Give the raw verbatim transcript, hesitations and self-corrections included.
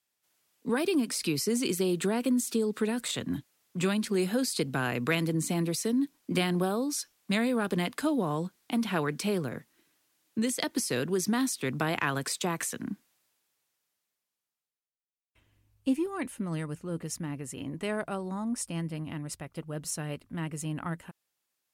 Writing Excuses is a Dragonsteel production, jointly hosted by Brandon Sanderson, Dan Wells, Mary Robinette Kowal, and Howard Taylor. This episode was mastered by Alex Jackson. If you aren't familiar with Locus Magazine, they're a long-standing and respected website, magazine archive.